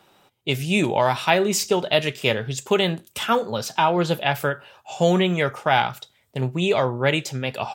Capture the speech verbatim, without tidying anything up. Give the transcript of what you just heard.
If you are a highly skilled educator who's put in countless hours of effort honing your craft, then we are ready to make a